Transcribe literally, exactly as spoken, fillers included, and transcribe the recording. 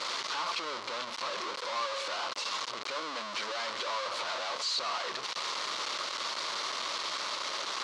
After a gunfight with Arafat, the gunmen dragged Arafat outside.